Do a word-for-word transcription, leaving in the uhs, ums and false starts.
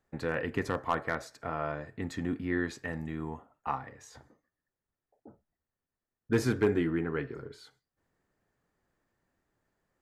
and uh, it gets our podcast uh, into new ears and new eyes. This has been the Arena Regulars.